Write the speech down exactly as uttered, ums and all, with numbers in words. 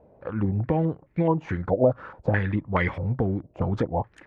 聯邦安全局咧就係列為恐怖組織喎。